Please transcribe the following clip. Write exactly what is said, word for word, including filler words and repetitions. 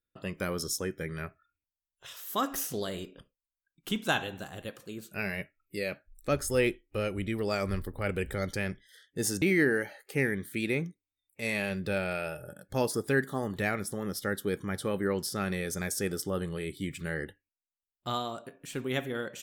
think that was a Slate thing now. Fuck Slate. Keep that in the edit, please. Alright, yeah. Fuck Slate, but we do rely on them for quite a bit of content. This is Dear Karen Feeding, and uh, Paul's the third column down. It's the one that starts with, my twelve-year-old son is, and I say this lovingly, a huge nerd. Uh, should we have your